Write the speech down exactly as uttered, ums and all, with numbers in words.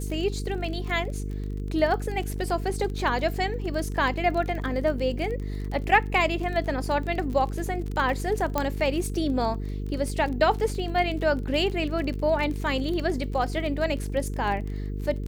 siege through many hands. Clerks in the express office took charge of him. He was carted about in another wagon. A truck carried him with an assortment of boxes and parcels upon a ferry steamer. He was trucked off the steamer into a great railway depot, and finally he was deposited into an express car. For